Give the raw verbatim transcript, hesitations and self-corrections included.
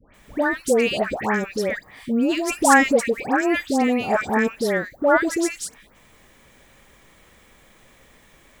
First stage of the atmosphere. Use a scientific understanding of atmospheric properties